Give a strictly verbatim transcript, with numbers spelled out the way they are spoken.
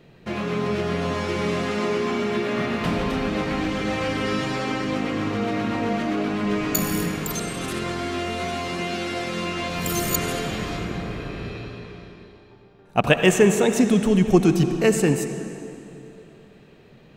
Après S N cinq, c'est au tour du prototype S N six.